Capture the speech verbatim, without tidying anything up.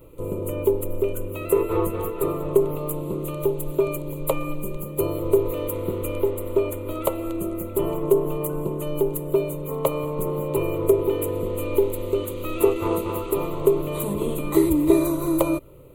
Honey, I know